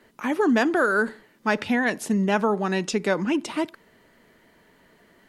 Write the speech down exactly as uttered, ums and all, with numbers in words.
I remember my parents never wanted to go. My dad